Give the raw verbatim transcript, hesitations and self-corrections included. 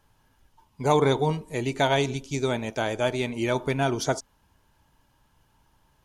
Gaur egun, elikagai likidoen eta edarien iraupena luzatzen da.